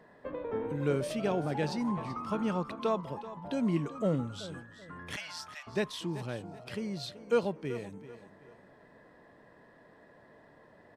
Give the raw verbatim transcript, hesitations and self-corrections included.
Le Figaro Magazine du premier octobre deux mille onze. Crise des dettes souveraines, crise européenne.